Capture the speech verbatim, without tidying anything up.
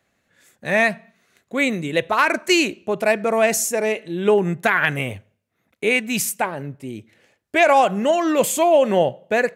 Eh? Quindi le parti potrebbero essere lontane e distanti, però non lo sono perché